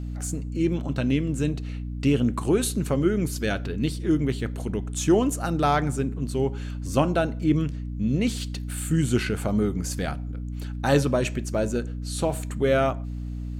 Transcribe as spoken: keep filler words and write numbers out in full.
eben Unternehmen sind, deren größten Vermögenswerte nicht irgendwelche Produktionsanlagen sind und so, sondern eben nicht physische Vermögenswerte. Also beispielsweise Software